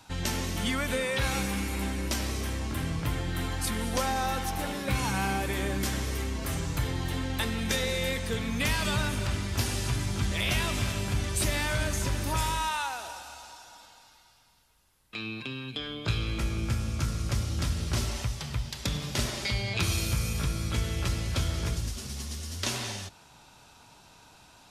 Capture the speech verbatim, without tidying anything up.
You were there, two worlds collided, and they could never, ever tear us apart.